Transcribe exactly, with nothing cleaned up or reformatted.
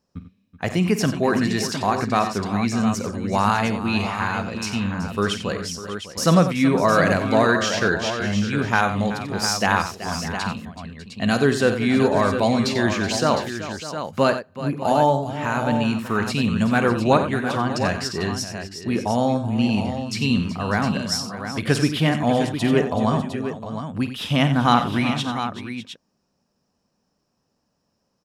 I think it's important to just talk about the reasons of why we have a team in the first place. Some of you are at a large church and you have multiple staff on your team. And others of you are volunteers yourself. But we all have a need for a team. No matter what your context is, we all need a team around us. Because we can't all do it alone. We cannot reach